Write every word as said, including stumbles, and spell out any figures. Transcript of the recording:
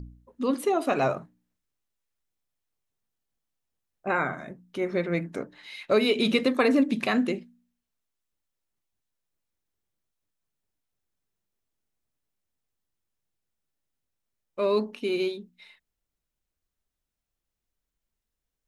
¿Dulce o salado? Ah, qué perfecto. Oye, ¿y qué te parece el picante? Ok.